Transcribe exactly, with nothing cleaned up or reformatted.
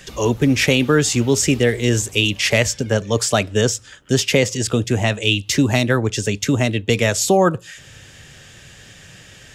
open chambers, you will see there is a chest that looks like this. This chest is going to have a two-hander, which is a two-handed big-ass sword.